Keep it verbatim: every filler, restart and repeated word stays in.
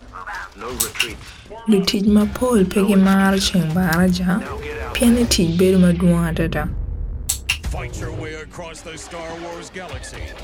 Lutij ma Paul pege mar cheng baraja piani tij bedo maduong' adada. Fight your way across the Star Wars galaxy.